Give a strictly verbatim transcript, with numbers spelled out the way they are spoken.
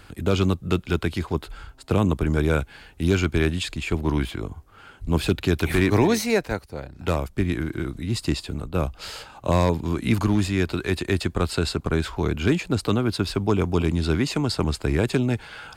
И даже на, для таких вот стран, например, я езжу периодически еще в Грузию. Но все-таки это... И пере... в Грузии это актуально? Да, в пере... естественно, да. И в Грузии это, эти, эти процессы происходят. Женщины становятся все более и более независимы, самостоятельны.